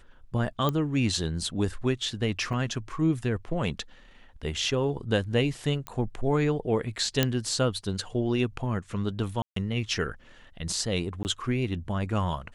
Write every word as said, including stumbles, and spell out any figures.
By other reasons with which they try to prove their point, they show that they think corporeal or extended substance wholly apart from the divine nature, and say it was created by God.